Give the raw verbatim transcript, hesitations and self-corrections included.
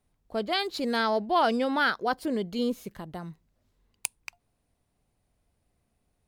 Kwadwo na wɔbɔɔ nnwom a wɔato no din Sikadam.